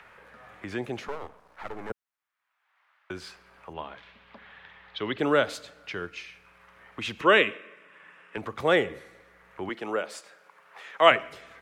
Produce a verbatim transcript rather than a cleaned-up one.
He's in control. How do we know He is alive? So we can rest, church. We should pray and proclaim, but we can rest. All right.